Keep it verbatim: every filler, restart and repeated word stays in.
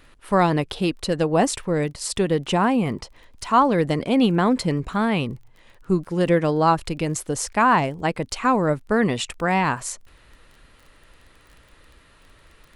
For on a cape to the westward stood a giant, taller than any mountain pine, who glittered aloft against the sky like a tower of burnished brass.